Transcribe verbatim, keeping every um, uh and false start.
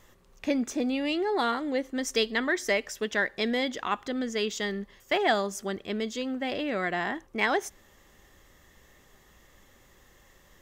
Continuing along with mistake number six, which are image optimization fails when imaging the aorta. Now it's